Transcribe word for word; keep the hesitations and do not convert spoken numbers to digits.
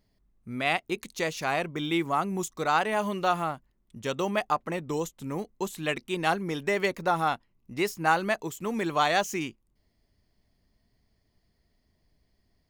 ਮੈਂ ਇੱਕ ਚੈਸ਼ਾਇਰ ਬਿੱਲੀ ਵਾਂਗ ਮੁਸਕਰਾ ਰਿਹਾ ਹੁੰਦਾ ਹਾਂ ਜਦੋਂ ਮੈਂ ਆਪਣੇ ਦੋਸਤ ਨੂੰ ਉਸ ਲੜਕੀ ਨਾਲ ਮਿਲਦੇ ਵੇਖਦਾ ਹਾਂ ਜਿਸ ਨਾਲ ਮੈਂ ਉਸਨੂੰ ਮਿਲਵਾਇਆ ਸੀ।